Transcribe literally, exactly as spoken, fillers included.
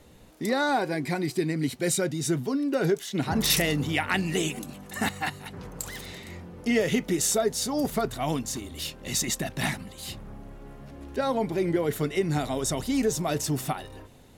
Ja, dann kann ich dir nämlich besser diese wunderhübschen Handschellen hier anlegen. Ihr Hippies seid so vertrauensselig. Es ist erbärmlich. Darum bringen wir euch von innen heraus auch jedes Mal zu Fall.